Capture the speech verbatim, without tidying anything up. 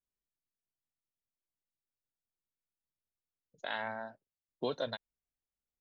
Dạ, cuối tuần này